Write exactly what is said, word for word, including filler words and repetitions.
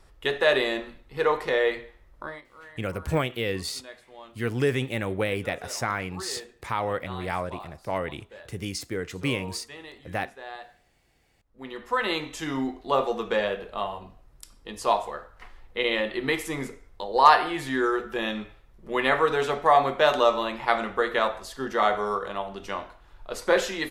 Get that in, hit OK. You know, the point is you're living in a way that assigns power and reality and authority to these spiritual beings. That when you're printing to level the bed um, in software. And it makes things a lot easier than whenever there's a problem with bed leveling, having to break out the screwdriver and all the junk. Especially if